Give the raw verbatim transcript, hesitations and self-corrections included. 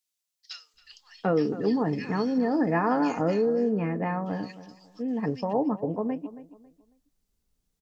Ừ, đúng rồi, nhớ nhớ rồi đó, ở nhà tao, ơ, thành phố mà cũng có mấy cái